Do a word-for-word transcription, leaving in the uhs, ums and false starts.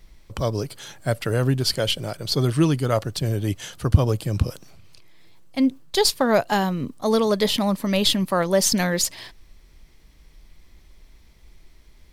the public after every discussion item. So there's really good opportunity for public input. And just for um, a little additional information for our listeners,